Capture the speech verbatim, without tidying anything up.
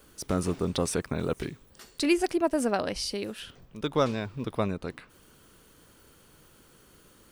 spędzę ten czas jak najlepiej. Czyli zaklimatyzowałeś się już? Dokładnie, dokładnie tak.